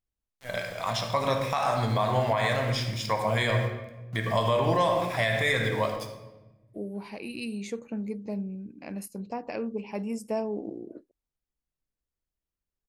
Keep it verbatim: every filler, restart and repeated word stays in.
آه، عشان خاطر اتحقق من معلومه معينه، مش مش رفاهيه، بيبقى ضروره حياتيه دلوقتي. وحقيقي شكرا جدا. أنا استمتعت قوي بالحديث ده و...